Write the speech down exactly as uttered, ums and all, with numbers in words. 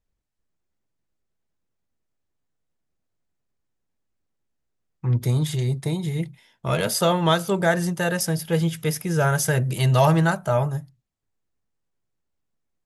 Entendi, entendi. Olha só, mais lugares interessantes para a gente pesquisar nessa enorme Natal, né?